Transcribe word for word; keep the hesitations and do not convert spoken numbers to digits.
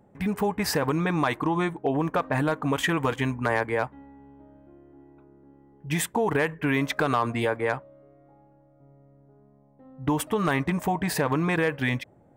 Nineteen forty seven में microwave oven का पहला कमर्शियल वर्जन बनाया गया जिसको रेड रेंज का नाम दिया गया। दोस्तों नाइनटीन फोर्टी सेवन में रेड रेंज